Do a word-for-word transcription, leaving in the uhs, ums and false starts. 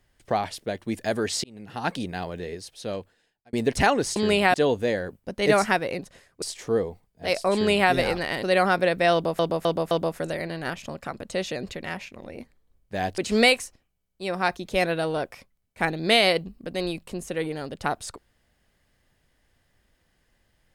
prospect we've ever seen in hockey nowadays. So, I mean, their talent is only have, still there. But they it's, don't have it in... It's true. That's they only true. have yeah. it in the... So they don't have it available, available, available for their international competition internationally. That's... Which makes, you know, Hockey Canada look kind of mid, but then you consider, you know, the top score.